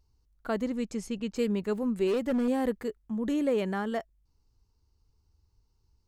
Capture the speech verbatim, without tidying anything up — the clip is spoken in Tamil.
கதிர்வீச்சு சிகிச்சை மிகவும் வேதனையா இருக்கு. முடியல என்னால.